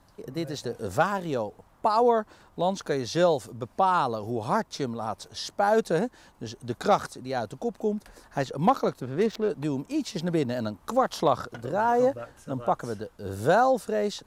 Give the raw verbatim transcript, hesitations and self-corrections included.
Dit is de Vario Power lans. Kan je zelf bepalen hoe hard je hem laat spuiten. Dus de kracht die uit de kop komt. Hij is makkelijk te verwisselen. Duw hem ietsjes naar binnen en een kwartslag draaien. Dan pakken we de vuilvrees